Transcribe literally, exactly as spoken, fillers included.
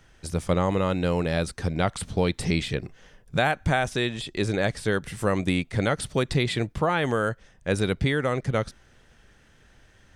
is the phenomenon known as Canucksploitation. That passage is an excerpt from the Canucksploitation Primer as it appeared on Canucks.